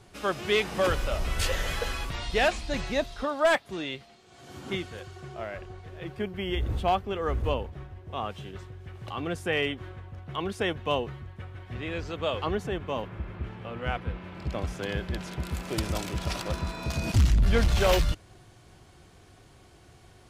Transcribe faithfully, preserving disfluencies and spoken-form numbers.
for Big Bertha. Guess the gift correctly. Keep it. All right. It could be chocolate or a boat. Oh, jeez. I'm gonna say, I'm gonna say a boat. You think this is a boat? I'm gonna say a boat. Unwrap it. Don't say it. It's please don't be chocolate. You're joking.